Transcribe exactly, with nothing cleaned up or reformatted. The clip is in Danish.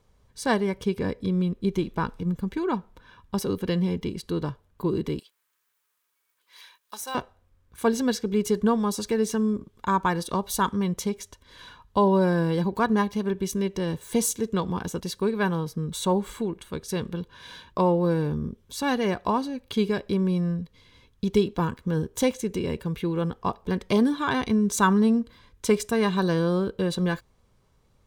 Så er det, jeg kigger i min idébank i min computer, og så ud fra den her idé stod der god idé. Og så for ligesom at det skal blive til et nummer, så skal det ligesom arbejdes op sammen med en tekst. Og øh, jeg kunne godt mærke, at det her ville blive sådan et øh, festligt nummer. Altså det skulle ikke være noget sådan sorgfuldt for eksempel. Og øh, så er det, jeg også kigger i min idébank med tekstidéer i computeren. Og blandt andet har jeg en samling tekster, jeg har lavet, øh, som jeg